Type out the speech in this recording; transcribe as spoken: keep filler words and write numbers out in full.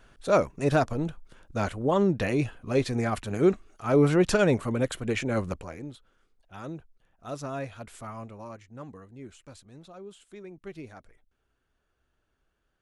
So it happened that one day, late in the afternoon, I was returning from an expedition over the plains, and, as I had found a large number of new specimens, I was feeling pretty happy.